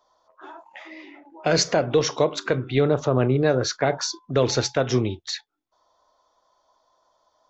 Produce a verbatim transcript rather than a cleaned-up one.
Ha estat dos cops campiona femenina d'escacs dels Estats Units.